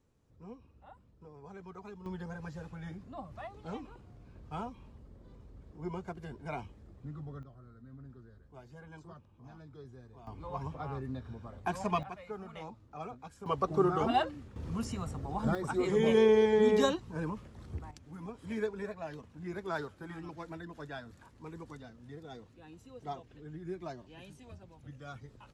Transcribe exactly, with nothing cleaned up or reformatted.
non non wax leen ma doxalee ma nu muy demee rek ma géré ko léegi. non bàyyi wu ñu ah oui ma capitaine grand. ni nga ko bëgg a doxalee la mais mën nañu ko gérer. waaw gérer leen ko soit nan lañ koy gérer. waaw wax affaire yi nekk ba pare. ak sama bakkanu doom wala ak sama bakkanu doom. bul siiwa sa bopp wax nga ko affaire ñu jël. oui ma lii rek lii rek laa yor lii rek laa yor te lii dañ ma ko man dañ ma ko jaayoon man dañ ma ko jaayoon lii rek laa yor. yaa ngi siiwa sa bopp de lii rek laa yor. yaa ngi siiwa sa bopp. billaahi